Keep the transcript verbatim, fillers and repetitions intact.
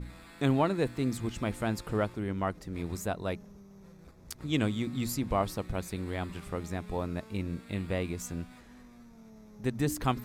And one of the things which my friends correctly remarked to me was that, like, you know, you, you see Barca pressing Real Madrid, for example, in the, in in Vegas, and the discomfort